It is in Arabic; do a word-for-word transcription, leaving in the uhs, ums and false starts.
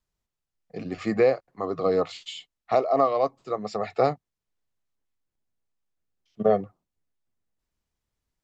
اللي فيه داء ما بيتغيرش. هل انا غلطت لما سامحتها؟ اشمعنى؟